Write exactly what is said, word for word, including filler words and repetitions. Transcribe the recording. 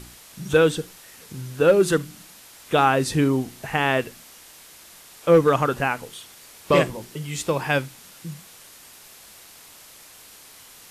those those are guys who had over one hundred tackles, both yeah, of them. And you still have